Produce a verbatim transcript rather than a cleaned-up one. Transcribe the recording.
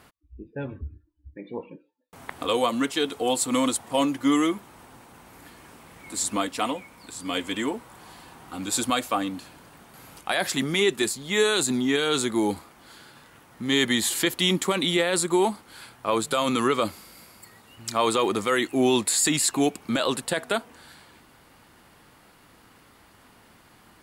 System. Thanks for watching. Hello, I'm Richard, also known as Pond Guru. This is my channel, this is my video, and this is my find. I actually made this years and years ago, maybe fifteen, twenty years ago. I was down the river. I was out with a very old Seascope metal detector.